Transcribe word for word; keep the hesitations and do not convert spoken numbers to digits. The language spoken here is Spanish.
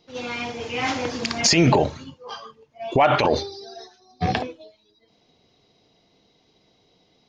cinco, cuatro,